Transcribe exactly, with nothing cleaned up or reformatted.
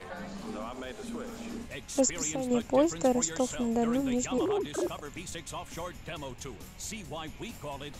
Расписание поезда Ростов-на-Дону, Нижний Новгород.